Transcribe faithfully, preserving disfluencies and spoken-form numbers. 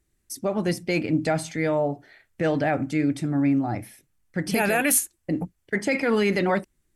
what will this big industrial build out do to marine life, particularly, yeah, that is... particularly the North